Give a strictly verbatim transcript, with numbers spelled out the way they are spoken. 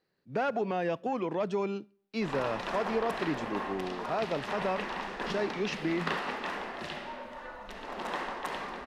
باب ما يقول الرجل إذا خدرت رجله. هذا الخدر شيء يشبه